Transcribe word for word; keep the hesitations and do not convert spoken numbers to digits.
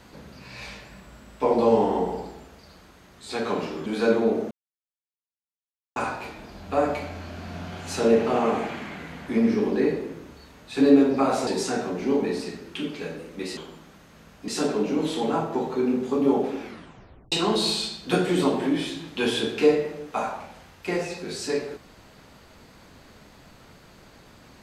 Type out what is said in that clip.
Pendant cinquante jours, nous allons à Pâques. Pâques, ça n'est pas une journée, ce n'est même pas ces cinquante jours, mais c'est toute l'année. Mais les cinquante jours sont là pour que nous prenions conscience de plus en plus de ce qu'est Pâques. Qu'est-ce que c'est que